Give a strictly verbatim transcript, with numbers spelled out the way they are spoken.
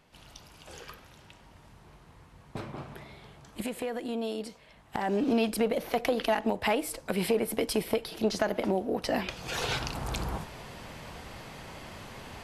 If you feel that you need um, you need it to be a bit thicker, you can add more paste, or if you feel it's a bit too thick, you can just add a bit more water.